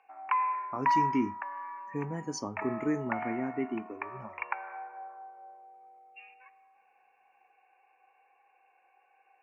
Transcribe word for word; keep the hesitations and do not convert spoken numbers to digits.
เอาจริงดิเธอน่าจะสอนคุณเรื่องมารยาทได้ดีกว่านี้หน่อย